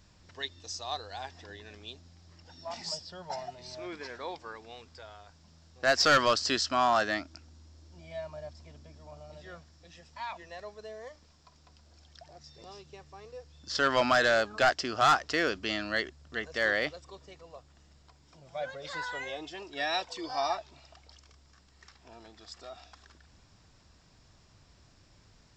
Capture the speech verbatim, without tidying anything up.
break the solder after, you know what I mean? Lost my servo on the, smoothing uh, it over, it won't, uh... That servo's too small, I think. Yeah, I might have to get a bigger one on is it. Your, is your, your net over there in? That's no, you can't find it? The servo might have got too hot, too, it being right right let's there, go, eh? Let's go take a look. The vibrations from the engine? Yeah, too hot. Let me just, uh...